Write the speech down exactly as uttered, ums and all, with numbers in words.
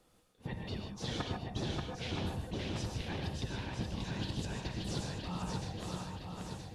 Wenn wir uns schreiben, schaffen wir es vielleicht gleichzeitig zu warten.